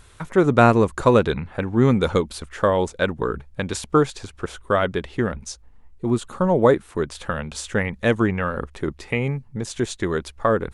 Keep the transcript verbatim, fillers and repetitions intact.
After the Battle of Culloden had ruined the hopes of Charles Edward and dispersed his proscribed adherents, it was Colonel Whitefoot's turn to strain every nerve to obtain Mister Stuart's pardon.